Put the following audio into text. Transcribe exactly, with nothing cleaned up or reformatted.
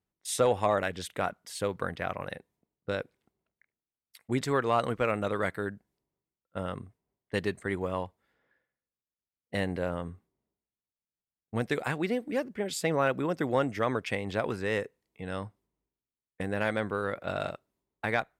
so hard. I just got so burnt out on it. But we toured a lot, and we put out another record um, that did pretty well. And um, went through. I, we didn't. We had pretty much the same lineup. We went through one drummer change. That was it, you know. And then I remember uh, I got